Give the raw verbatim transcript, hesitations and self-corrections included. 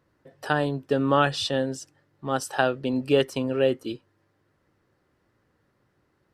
By that time the Martians must have been getting ready.